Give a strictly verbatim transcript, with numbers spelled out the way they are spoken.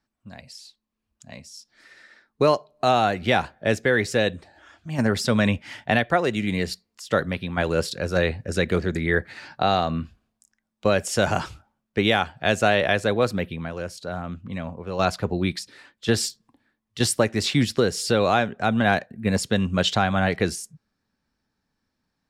Nice. Nice. Well, uh, yeah, as Barry said, man, there were so many, and I probably do need to start making my list as I, as I go through the year. Um, but, uh, but yeah, as I, as I was making my list, um, you know, over the last couple of weeks, just, just like this huge list. So I'm, I'm not going to spend much time on it because